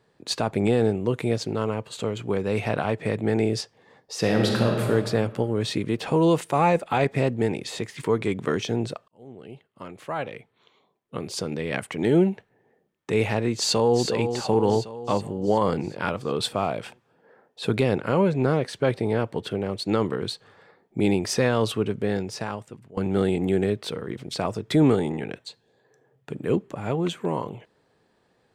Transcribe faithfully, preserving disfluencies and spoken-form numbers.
stopping in and looking at some non-Apple stores where they had iPad minis. Sam's Club, for example, received a total of five iPad minis, sixty-four gig versions only, on Friday. On Sunday afternoon, they had it sold, sold a total sold, of sold, one sold. out of those five. So again, I was not expecting Apple to announce numbers, meaning sales would have been south of one million units or even south of two million units. But nope, I was wrong.